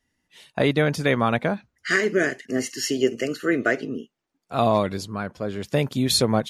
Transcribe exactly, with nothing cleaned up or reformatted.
How you doing today, Monica? Hi, Brad. Nice to see you, and thanks for inviting me. Oh, it is my pleasure. Thank you so much